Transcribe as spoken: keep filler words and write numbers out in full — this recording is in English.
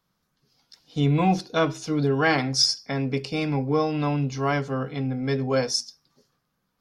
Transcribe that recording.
He moved up through the ranks and became a well-known driver in the Midwest.